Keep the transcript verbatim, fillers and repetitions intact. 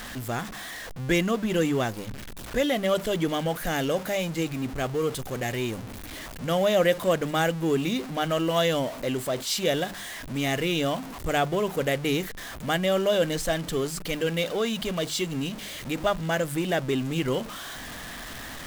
Va be nobiro ywage. Pele ne otho juma mokalo ka en jahigni praboro to kod ariyo. Noweyo rekod mar goli manoloyo elufu achiel mia ariyo praboro kod adek mane oloyo ne Santos kendo ne oike machiegni gi pap mar Villa Belmiro